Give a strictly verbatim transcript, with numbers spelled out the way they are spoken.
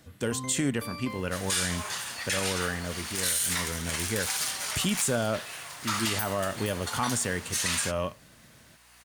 there's two different people that are ordering that are ordering over here and ordering over here. Pizza, we have our we have a commissary kitchen, so